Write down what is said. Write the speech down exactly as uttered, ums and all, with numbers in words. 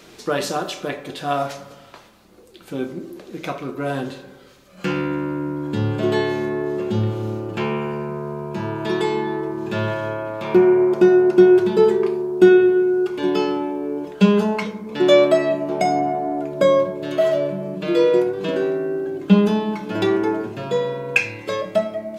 Brace archback guitar for a couple of grand.